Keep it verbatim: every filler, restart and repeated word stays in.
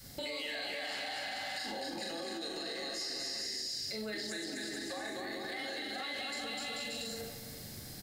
It was